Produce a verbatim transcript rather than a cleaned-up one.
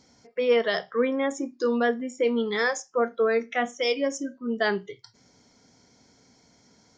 piedra, ruinas y tumbas diseminadas por todo el caserío circundante.